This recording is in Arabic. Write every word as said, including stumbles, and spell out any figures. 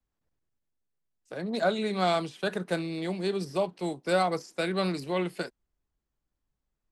فاهمني، قال لي ما مش فاكر كان يوم إيه بالضبط وبتاع، بس تقريبًا الأسبوع اللي فات.